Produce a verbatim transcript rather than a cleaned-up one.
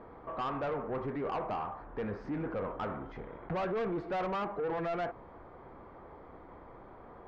કામદારો પોઝિટિવ આવતા તેને સીલ કરવામાં આવ્યું છે. વિસ્તારમાં કોરોનાના